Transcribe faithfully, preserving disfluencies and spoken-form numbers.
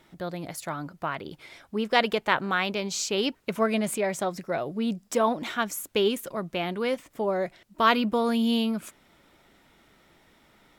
building a strong body. We've got to get that mind in shape if we're going to see ourselves grow. We don't have space or bandwidth for body bullying,